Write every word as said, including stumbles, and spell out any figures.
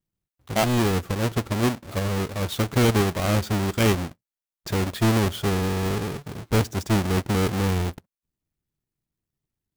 lige får lov til at komme ind, og, og så kører det jo bare sådan en ren Tarantinos øh, bedste stil, ikke? Med, med